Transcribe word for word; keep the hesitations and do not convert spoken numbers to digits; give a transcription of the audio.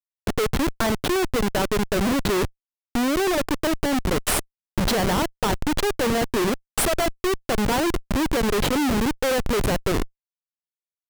त्याची आणखी एक गुंतागुंत म्हणजे न्यूरोलॉजिकल कॉम्प्लेक्स, ज्याला पाठीच्या तोंडातील सबअक्टिव्ह कंबाईंड रिजनरेशन म्हणून ओळखले जाते.